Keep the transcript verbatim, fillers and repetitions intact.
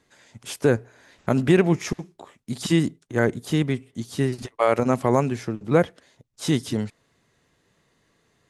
İşte hani bir buçuk iki ya iki bir iki civarına falan düşürdüler. iki ikiymiş.